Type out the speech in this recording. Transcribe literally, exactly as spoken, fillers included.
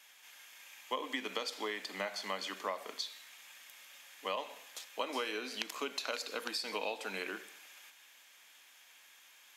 What would be the best way to maximize your profits? Well, one way is you could test every single alternator